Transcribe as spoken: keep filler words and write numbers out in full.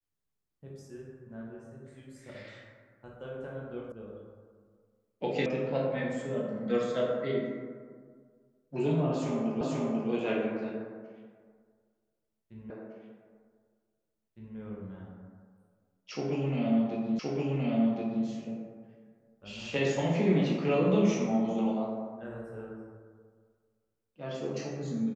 Hepsi, neredeyse hepsi üç saat. Hatta bir tane dört de var. Okey, bir kat mevzusu var değil mi? dört saat değil. Uzun versiyonları, versiyonları özellikle. Bilmi- bilmiyorum ya. Çok uzun yani o dediğin, çok uzun yani o dediğin süre. Ben de Şey son filmi iki Kralın Dönüşü mü o uzun olan? evet evet. Gerçi o çok uzun.